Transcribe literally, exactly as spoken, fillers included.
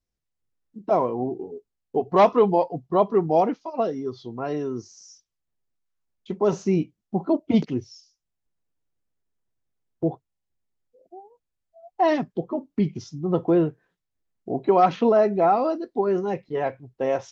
Então, o, o próprio, Mo- o próprio Mori fala isso, mas, tipo assim, por que o picles? Por, é, porque o picles, tanta coisa. O que eu acho legal é depois, né, que acontece